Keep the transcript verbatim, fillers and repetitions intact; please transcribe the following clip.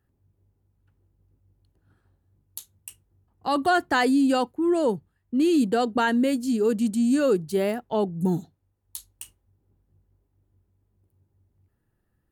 Ọgọ́ta yíyọ kúrò ní ìdọ́gba méjì odidi yóò jẹ́ ọgbọ̀n.